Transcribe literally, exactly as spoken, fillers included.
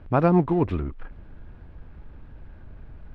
Madame Gordeloup.